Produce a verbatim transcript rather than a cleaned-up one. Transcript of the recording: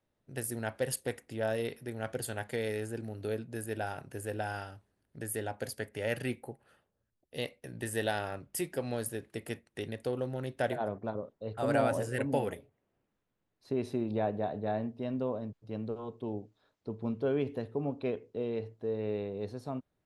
desde una perspectiva de, de una persona que ve desde el mundo, del- desde la, desde la, desde la perspectiva de rico, eh, desde la, sí, como desde de que tiene todo lo monetario, Claro, claro. Es ahora vas como, a es ser pobre. como, sí, sí, ya, ya, ya entiendo, entiendo tu, tu punto de vista. Es como que este, ese